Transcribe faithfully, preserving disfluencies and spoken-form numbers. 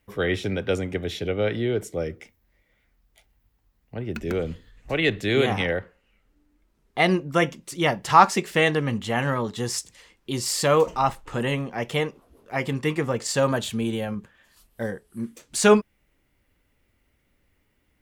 corporation that doesn't give a shit about you, it's like, what are you doing? What are you doing yeah. here? And like, yeah, toxic fandom in general just is so off-putting. I can't, I can think of like so much medium or so